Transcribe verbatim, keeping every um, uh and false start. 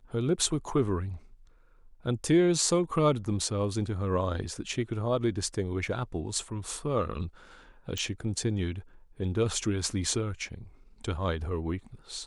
Her lips were quivering, and tears so crowded themselves into her eyes that she could hardly distinguish apples from fern as she continued industriously searching to hide her weakness.